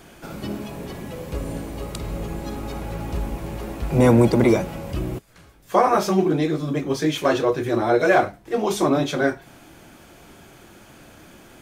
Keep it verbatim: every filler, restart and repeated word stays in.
Meu muito obrigado. Fala, nação rubro-negra, tudo bem com vocês? Flávio T V na área. Galera, emocionante, né?